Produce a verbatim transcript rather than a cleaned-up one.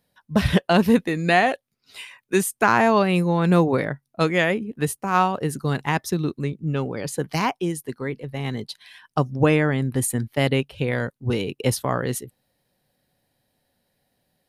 But other than that, the style ain't going nowhere. Okay. The style is going absolutely nowhere. So that is the great advantage of wearing the synthetic hair wig as far as